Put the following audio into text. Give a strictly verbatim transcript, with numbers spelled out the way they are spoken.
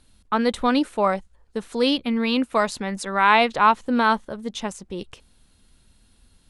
On the twenty-fourth, the fleet and reinforcements arrived off the mouth of the Chesapeake.